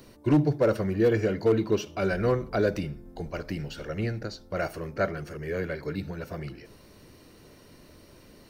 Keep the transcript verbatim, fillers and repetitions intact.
Grupos para familiares de alcohólicos Al-Anon Alatín. Compartimos herramientas para afrontar la enfermedad del alcoholismo en la familia.